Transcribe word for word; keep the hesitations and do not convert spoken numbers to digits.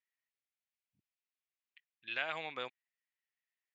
لا هم ب